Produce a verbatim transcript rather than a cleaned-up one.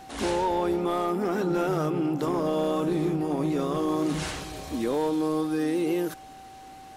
Koyma elem darim oyan yolu ver